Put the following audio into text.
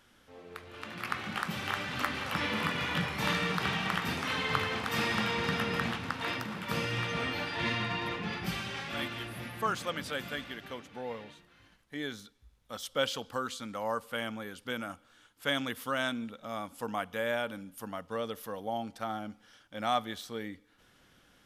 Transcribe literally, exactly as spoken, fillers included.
Thank you. First, let me say thank you to Coach Broyles. He is a special person to our family, has been a family friend uh, for my dad and for my brother for a long time, and obviously